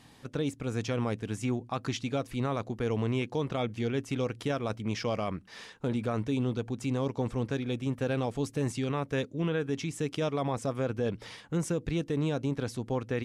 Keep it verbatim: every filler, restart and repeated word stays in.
treisprezece ani mai târziu, a câștigat finala Cupei României contra albvioleților chiar la Timișoara. În Liga unu, nu de puține ori, confruntările din teren au fost tensionate, unele decise chiar la masa verde. Însă prietenia dintre suporteri